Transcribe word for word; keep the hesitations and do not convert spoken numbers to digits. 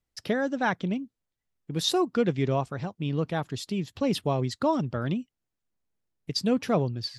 It's care of the vacuuming. It was so good of you to offer help me look after Steve's place while he's gone, Bernie. It's no trouble, Missus